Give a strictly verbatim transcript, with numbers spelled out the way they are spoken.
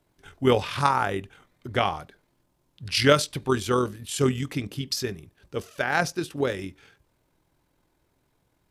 will hide God just to preserve, so you can keep sinning. The fastest way